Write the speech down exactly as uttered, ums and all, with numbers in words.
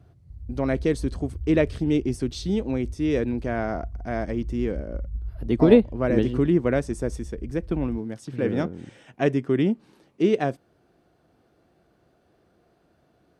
dans laquelle se trouvent et la Crimée et Sotchi, ont été donc a, a, a été euh, à décoller. En, voilà, décoller. Voilà, c'est ça, c'est ça, exactement le mot. Merci Flavien. Euh... À décoller et à